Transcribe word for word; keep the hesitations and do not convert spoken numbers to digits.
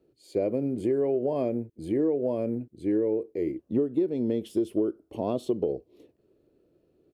seven zero one, zero one zero eight. Your giving makes this work possible.